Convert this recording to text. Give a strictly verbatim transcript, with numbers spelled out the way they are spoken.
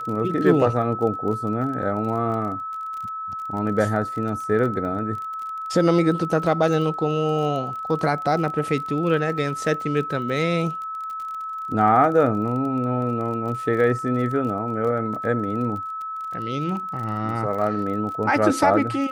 Eu E tu? queria passar no concurso, né? É uma, uma liberdade financeira grande. Se eu não me engano, tu tá trabalhando como contratado na prefeitura, né? Ganhando sete mil também. Nada, não, não, não, não chega a esse nível, não. O meu é, é mínimo. É mínimo? Um Ah. salário mínimo Mas tu sabe contratado. que